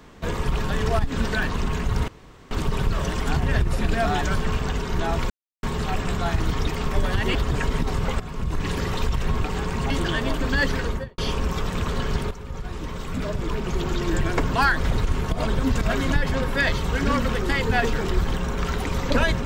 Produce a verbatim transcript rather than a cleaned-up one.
Tell you what, you're ready. No. I need, I need to measure the fish. Mark, let me measure the fish. Bring over the tape measure. Tape.